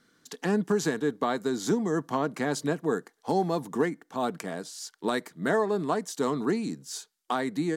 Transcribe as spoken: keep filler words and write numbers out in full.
And presented by the Zoomer Podcast Network, home of great podcasts like Marilyn Lightstone Reads, Idea